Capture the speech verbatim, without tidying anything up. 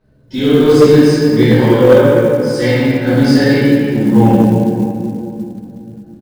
Theodosius did, however, send emissaries to Rome.